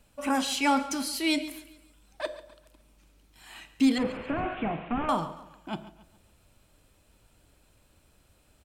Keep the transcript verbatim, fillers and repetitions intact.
Crachant tout de suite. Puis le sang qui en part.